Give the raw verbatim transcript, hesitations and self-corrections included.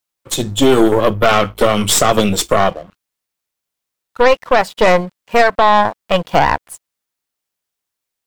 to do about um, solving this problem? Great question, hairball and cats.